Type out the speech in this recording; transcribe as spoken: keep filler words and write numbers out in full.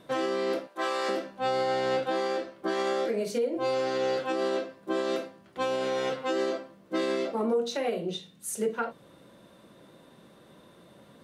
Bring it in. One more change. Slip up.